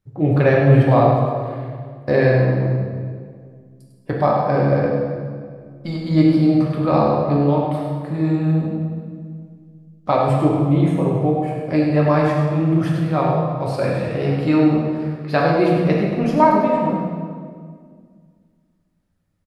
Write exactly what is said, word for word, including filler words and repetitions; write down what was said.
com creme nos lados. Hum, epá, eh, e, e aqui em Portugal eu noto que, pá, dos que eu comi, foram poucos, ainda é mais que o industrial. Ou seja, é aquele que já vem mesmo, é tipo um gelado mesmo.